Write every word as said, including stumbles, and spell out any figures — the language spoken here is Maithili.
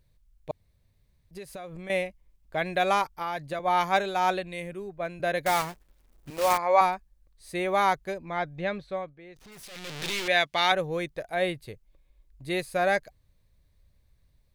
राज्यसभमे कण्डला आ जवाहरलाल नेहरू बन्दरगाह न्हावा शेवा'क माध्यमसँ बेसी समुद्री व्यापार होइत अछि, जे सड़क आ रेल मार्गक माध्यमसँ होइत अछि।